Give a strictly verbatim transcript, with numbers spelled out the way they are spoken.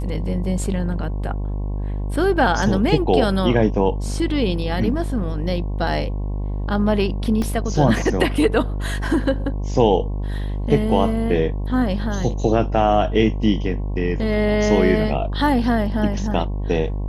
で全然知らなかった。そういえば、あの、そう、結免許構の意外と、種類にありまうん、すもんね、いっぱい。あんまり気にしたことそうなかっなんですよ。たけど。そう、結構あっえて、ー、はいはこい。小型 エーティー 限定とか、そういうのえー、がはいはいはいいくつかはい。あって、